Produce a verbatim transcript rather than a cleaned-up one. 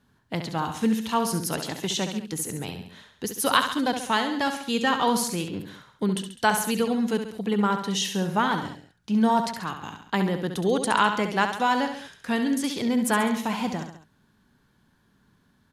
Etwa fünftausend solcher Fischer gibt es in Maine. Bis zu achthundert Fallen darf jeder auslegen. Und das wiederum wird problematisch für Wale. Die Nordkaper, eine bedrohte Art der Glattwale, können sich in den Seilen verheddern.